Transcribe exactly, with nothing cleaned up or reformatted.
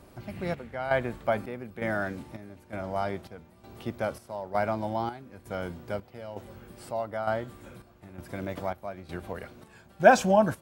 I think we have a guide. It's by David Barron, and it's going to allow you to keep that saw right on the line. It's a dovetail saw guide, and it's going to make life a lot easier for you. That's wonderful.